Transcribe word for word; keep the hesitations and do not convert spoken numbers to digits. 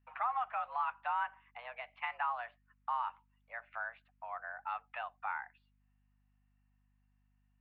Promo code Locked On, and you'll get ten dollars off your first order of Built Bars.